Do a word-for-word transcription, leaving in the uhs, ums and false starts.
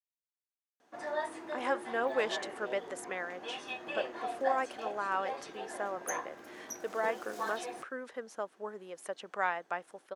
I have no wish to forbid this marriage, but before I can allow it to be celebrated, the bridegroom must prove himself worthy of such a bride by fulfilling